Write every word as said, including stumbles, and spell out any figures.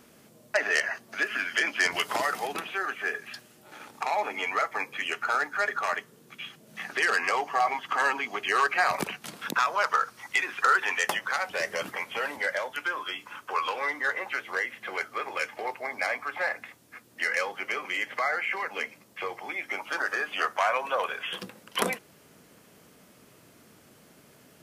Hi there, this is Vincent with Cardholder Services. Calling in reference to your current credit card. There are no problems currently with your account. However, it is urgent that you contact us concerning your eligibility for lowering your interest rates to as little as four point nine percent. Your eligibility expires shortly, so please consider this your final notice. Please